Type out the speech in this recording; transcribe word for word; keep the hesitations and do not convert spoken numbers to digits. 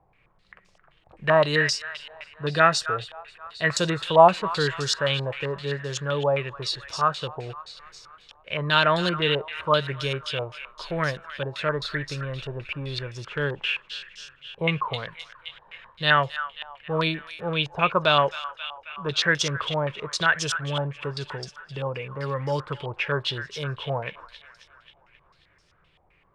That is the gospel. And so these philosophers were saying that there, there, there's no way that this is possible. And not only did it flood the gates of Corinth, but it started creeping into the pews of the church in Corinth. Now, when we when we talk about the church in Corinth, it's not just one physical building. There were multiple churches in Corinth.